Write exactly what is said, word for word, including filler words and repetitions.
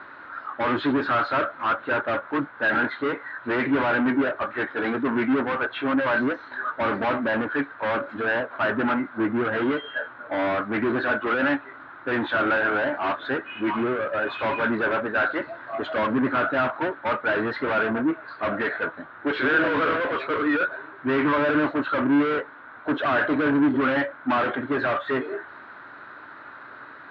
और उसी के साथ साथ आज के साथ आपको पैनल्स के वेट के बारे में भी अपडेट करेंगे। तो वीडियो बहुत अच्छी होने वाली है और बहुत बेनिफिट और जो है फायदेमंद वीडियो है ये, और वीडियो के साथ जुड़े रहें। तो इंशाल्लाह जो है आपसे वीडियो स्टॉक वाली जगह पे जाके स्टॉक भी दिखाते हैं आपको और प्राइजेस के बारे में भी अपडेट करते हैं। कुछ रेट वगैरह में खुशखबरी है, रेट वगैरह में खुशखबरी है, कुछ आर्टिकल्स भी जुड़े हैं मार्केट के हिसाब से।